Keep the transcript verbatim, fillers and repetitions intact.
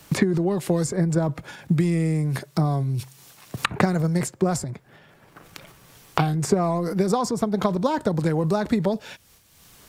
to the workforce ends up being um, kind of a mixed blessing. And so there's also something called the Black Double Day, where black people